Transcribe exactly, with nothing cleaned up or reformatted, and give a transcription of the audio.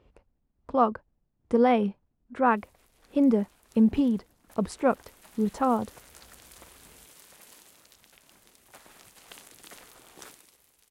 clog, delay, drag, hinder, impede, obstruct, retard.